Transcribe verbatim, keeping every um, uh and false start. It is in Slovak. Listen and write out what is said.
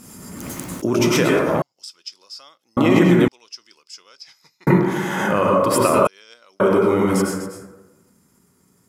Určite áno. Osvedčila sa. Nie, že by nebolo čo vylepšovať. To stále je a uvedomujeme sa.